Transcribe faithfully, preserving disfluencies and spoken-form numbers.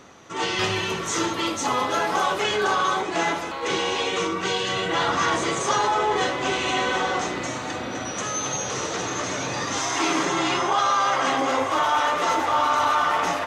To be taller or be longer, being me now has its own appeal. Be who you are and go far, go far.